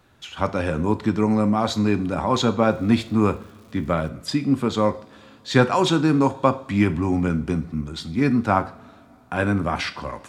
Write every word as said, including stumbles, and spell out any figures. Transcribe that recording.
hat daher notgedrungenermaßen neben der Hausarbeit nicht nur die beiden Ziegen versorgt, sie hat außerdem noch Papierblumen binden müssen, jeden Tag einen Waschkorb